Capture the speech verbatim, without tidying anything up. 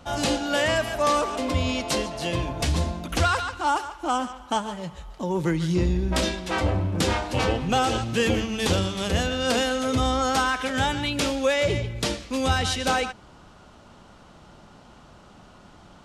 left for me to do but cry over you. Nothing more like running away. Why should I